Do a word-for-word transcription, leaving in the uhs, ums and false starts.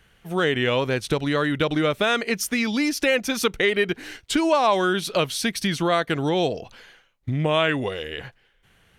Radio, that's W R U W F M. It's the least anticipated two hours of sixties rock and roll. My way.